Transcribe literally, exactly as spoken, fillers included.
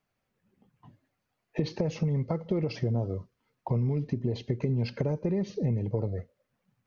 Esta es un impacto erosionado, con múltiples pequeños cráteres en el borde.